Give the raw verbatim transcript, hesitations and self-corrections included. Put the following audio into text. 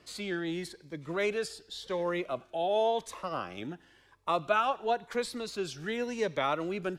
series, The Greatest Story of All Time, about what Christmas is really about. And we've been